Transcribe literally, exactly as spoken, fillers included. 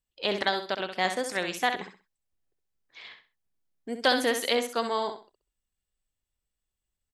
el traductor lo que hace es revisarla. Entonces, es como